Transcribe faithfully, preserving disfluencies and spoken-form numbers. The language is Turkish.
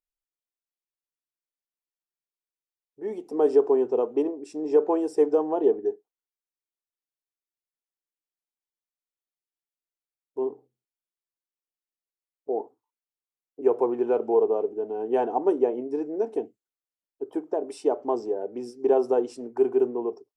Büyük ihtimal Japonya taraf. Benim şimdi Japonya sevdam var ya bir de. Bu o yapabilirler bu arada harbiden ha. Yani ama ya indirdin derken ya Türkler bir şey yapmaz ya. Biz biraz daha işin gırgırında olurduk.